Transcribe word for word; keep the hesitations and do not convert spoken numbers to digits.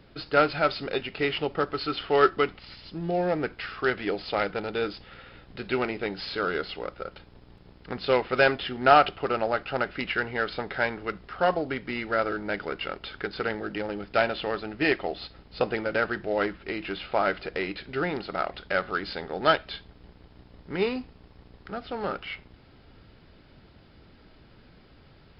This does have some educational purposes for it, but it's more on the trivial side than it is to do anything serious with it. And so for them to not put an electronic feature in here of some kind would probably be rather negligent, considering we're dealing with dinosaurs and vehicles, something that every boy ages five to eight dreams about every single night. Me? Not so much.